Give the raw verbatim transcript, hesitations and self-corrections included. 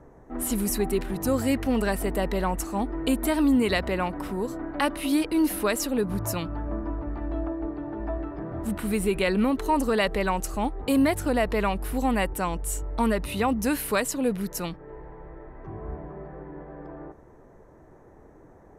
Si vous souhaitez plutôt répondre à cet appel entrant et terminer l'appel en cours, appuyez une fois sur le bouton. Vous pouvez également prendre l'appel entrant et mettre l'appel en cours en attente, en appuyant deux fois sur le bouton.